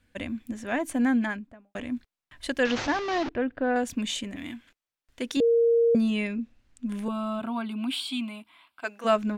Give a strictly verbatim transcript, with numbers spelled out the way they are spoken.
Называется она Нантамори. Все то же самое, только с мужчинами. Такие они в роли мужчины, как главного